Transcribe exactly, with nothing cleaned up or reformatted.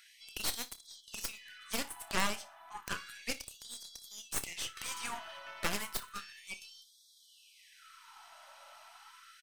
Ich lese jetzt gleich unter bit.ly slash video deine Zugehörigkeit.